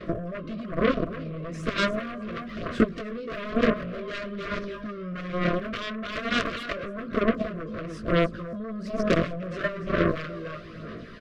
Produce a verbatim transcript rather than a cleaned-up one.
sul territorio negli anni novanta, musica, musei